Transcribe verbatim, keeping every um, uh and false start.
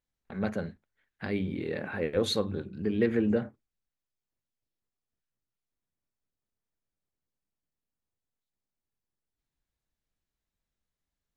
عامة هي... هيوصل للليفل ده.